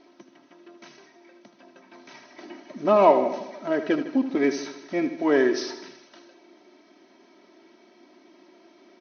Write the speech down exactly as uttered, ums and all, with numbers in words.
Now I can put this in place.